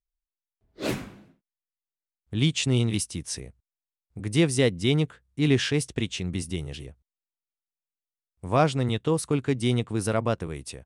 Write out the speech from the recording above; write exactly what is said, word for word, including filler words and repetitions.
Личные инвестиции. Где взять денег или шесть причин безденежья. Важно не то, сколько денег вы зарабатываете,